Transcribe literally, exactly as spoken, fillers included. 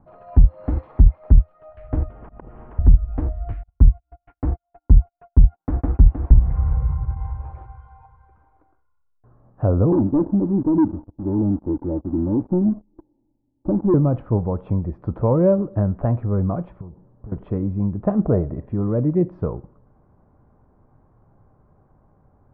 Hello and welcome everybody to Roland for Graphic Emotion. Thank you very much for watching this tutorial, and thank you very much for purchasing the template if you already did so.